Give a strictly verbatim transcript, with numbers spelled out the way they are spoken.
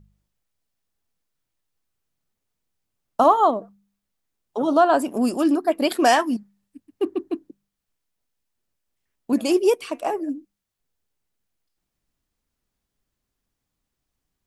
اه والله العظيم، ويقول نكت رخمه قوي، وتلاقيه بيضحك قوي.